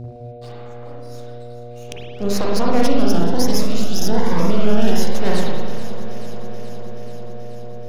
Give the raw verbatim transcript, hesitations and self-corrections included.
Nous sommes engagés dans un processus visant à améliorer la situation.